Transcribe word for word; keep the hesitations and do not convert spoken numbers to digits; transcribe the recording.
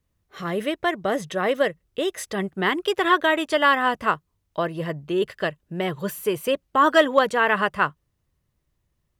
Highway पर bus driver एक stuntman की तरह गाड़ी चला रहा था और यह देख कर मैं गुस्से से पागल हुआ जा रहा था।